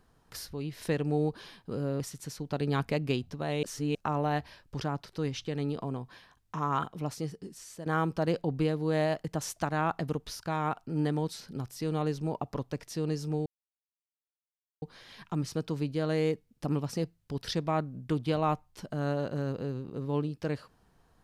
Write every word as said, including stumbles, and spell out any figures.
svoji firmu, sice jsou tady nějaké gateways, ale pořád to ještě není ono. A vlastně se nám tady objevuje ta stará evropská nemoc nacionalismu a protekcionismu. A my jsme to viděli, tam vlastně potřeba dodělat uh, uh, volný trh.